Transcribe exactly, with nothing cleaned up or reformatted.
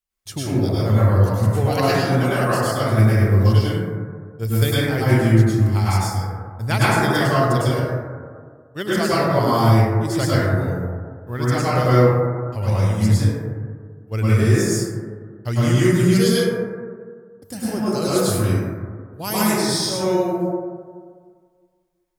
tool that I've ever looked for. Whenever I'm stuck in a negative emotion, the thing I do to pass it. And that's what we're going to talk about today. We're going to talk about my recycling rule. We're going to talk about how I use it, what it is, how you can use it, what the hell it does for you, why it's so